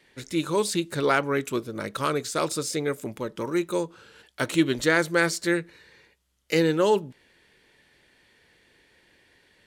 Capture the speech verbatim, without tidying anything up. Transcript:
Tijos, he collaborates with an iconic salsa singer from Puerto Rico, a Cuban jazz master, and an old